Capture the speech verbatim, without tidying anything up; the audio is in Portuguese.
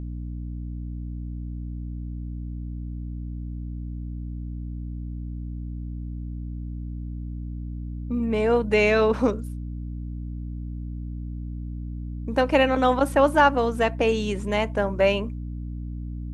Meu Deus. Então, querendo ou não, você usava os E P Is, né, também.